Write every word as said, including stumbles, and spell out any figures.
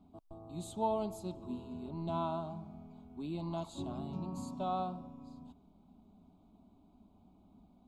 You swore and said we are not, we are not shining stars.